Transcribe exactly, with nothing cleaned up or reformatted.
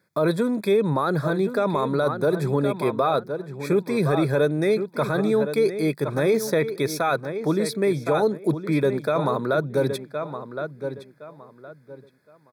अर्जुन के मानहानि का मामला दर्ज होने के बाद श्रुति हरिहरन ने कहानियों के एक नए सेट के साथ पुलिस में यौन उत्पीड़न का मामला दर्ज